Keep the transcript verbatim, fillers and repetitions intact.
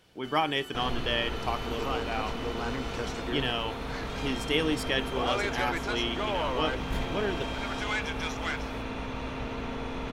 We brought Nathan on today to talk a little bit about, you know, his daily schedule as an athlete. You know, what, what are the